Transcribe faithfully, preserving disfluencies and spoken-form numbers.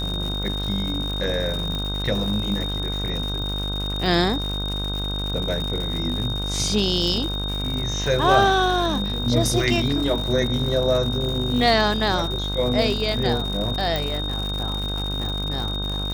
aqui um, aquela menina aqui da frente. Hã? Também para vir. Sim. E sei ah, lá, já sei coleguinha que é que... ou coleguinha lá do... Não, não, aí não, não, não, não, não, não, não, não, não.